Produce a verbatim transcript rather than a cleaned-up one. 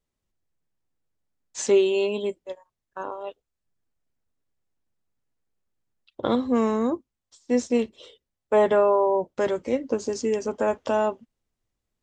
Sí, literal. Ajá. Sí, sí. Pero, ¿pero qué? Entonces, si de eso trata,